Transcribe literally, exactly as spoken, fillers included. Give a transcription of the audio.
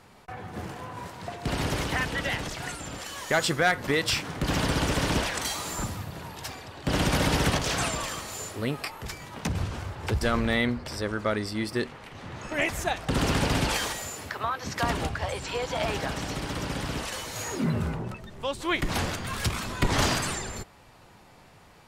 Capture that. Got your back, bitch. Link. The dumb name, because everybody's used it. Great set. Commander Skywalker is here to aid us. Full sweep.